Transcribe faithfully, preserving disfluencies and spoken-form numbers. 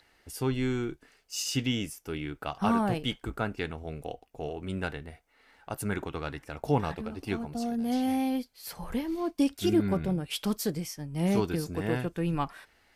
そういうシリーズというか、あるトピック関係の本をこうみんなでね集めることができたらコーナーとかできるかもしれないし、ね、なるほどね。それもできることの一つですね、うん、そうですね。ということをちょっと今